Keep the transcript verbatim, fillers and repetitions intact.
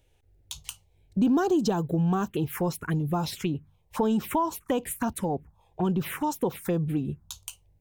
di manager go mark im first anniversary for im first tech startup on di first of february.